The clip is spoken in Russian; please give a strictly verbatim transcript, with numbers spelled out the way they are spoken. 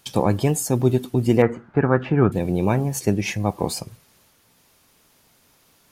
что Агентство будет уделять первоочередное внимание следующим вопросам.